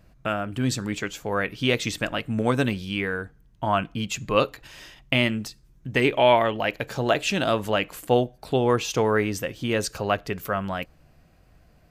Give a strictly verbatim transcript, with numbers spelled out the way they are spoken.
um, doing some research for it, he actually spent like more than a year on each book, and they are like a collection of like folklore stories that he has collected from like